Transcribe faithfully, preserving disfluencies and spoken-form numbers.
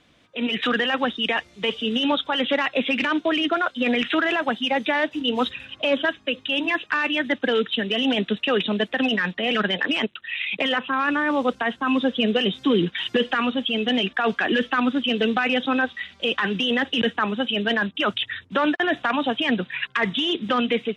en el sur de La Guajira definimos cuál será ese gran polígono y en el sur de La Guajira ya definimos esas pequeñas áreas de producción de alimentos que hoy son determinantes del ordenamiento. En la sabana de Bogotá estamos haciendo el estudio, lo estamos haciendo en el Cauca, lo estamos haciendo en varias zonas eh, andinas y lo estamos haciendo en Antioquia. ¿Dónde lo estamos haciendo? Allí donde se